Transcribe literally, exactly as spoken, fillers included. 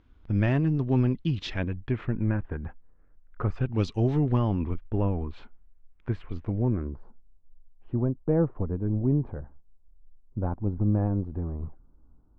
The man and the woman each had a different method. Cosette was overwhelmed with blows. This was the woman's. She went barefooted in winter. That was the man's doing.